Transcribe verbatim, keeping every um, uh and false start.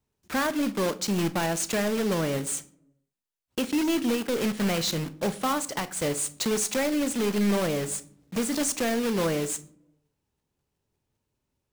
Proudly brought to you by Australia Lawyers. If you need legal information or fast access to Australia's leading lawyers, visit Australia Lawyers.